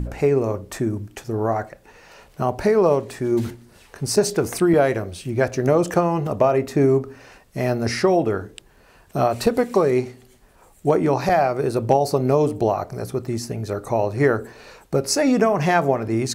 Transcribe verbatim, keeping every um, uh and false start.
payload tube to the rocket. Now a payload tube consists of three items. You got your nose cone, a body tube, and the shoulder. Uh, typically what you'll have is a balsa nose block, and that's what these things are called here. But say you don't have one of these,